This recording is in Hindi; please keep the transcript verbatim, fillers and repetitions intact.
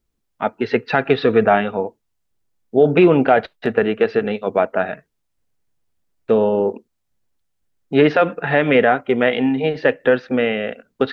आपकी शिक्षा की सुविधाएं हो, वो भी उनका अच्छे तरीके से नहीं हो पाता है। तो यही सब है मेरा कि मैं इन्हीं सेक्टर्स में कुछ